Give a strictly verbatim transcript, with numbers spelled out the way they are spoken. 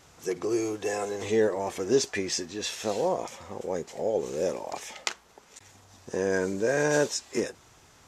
the glue down in here off of this piece that just fell off. I'll wipe all of that off. And that's it.